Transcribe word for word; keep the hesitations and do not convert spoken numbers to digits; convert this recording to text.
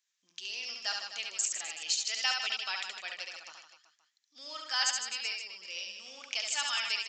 ಗೇಣುದ್ದ ಹೊಟ್ಟೆಗೋಸ್ಕರ ಎಷ್ಟೆಲ್ಲ ಪಡಿ ಪಾಟ್ಲು ಪಡ್ಬೇಕಪ್ಪ. ಮೂರ್ ಕಾಸು ದುಡಿಬೇಕು ಅಂದ್ರೆ ನೂರ್ ಕೆಲಸ ಮಾಡ್ಬೇಕು.